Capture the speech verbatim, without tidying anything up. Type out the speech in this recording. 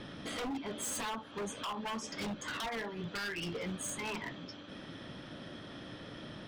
The city itself was almost entirely buried in sand.